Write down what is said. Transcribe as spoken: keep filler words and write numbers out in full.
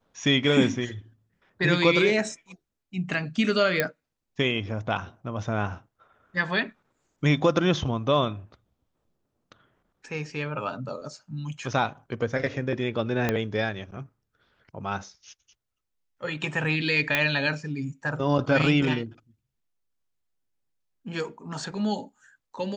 Sí, creo que sí. Pero Dice cuatro. viviría así, intranquilo toda la vida. Sí, ya está, no pasa nada. ¿Ya fue? Dice cuatro años es un montón. Sí, sí, es verdad, en todo caso. O Mucho. sea, pensar que gente tiene condenas de veinte años, ¿no? O más. Oye, qué terrible caer en la cárcel y estar No, veinte años. terrible. Yo no sé cómo.